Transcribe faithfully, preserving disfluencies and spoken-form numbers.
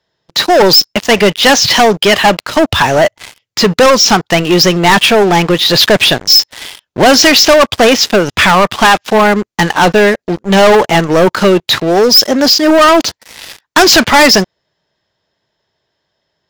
tools if they could just tell GitHub Copilot to build something using natural language descriptions. Was there still a place for the Power Platform and other no and low-code tools in this new world? Unsurprisingly,